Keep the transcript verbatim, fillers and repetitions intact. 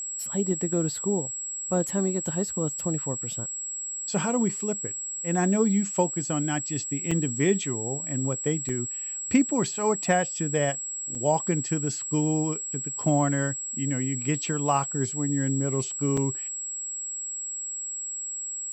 excited to go to school. By the time you get to high school, that's twenty-four percent. So how do we flip it? And I know you focus on not just the individual and what they do. People are so attached to that walking to the school at the corner. You know, you get your lockers when you're in middle school.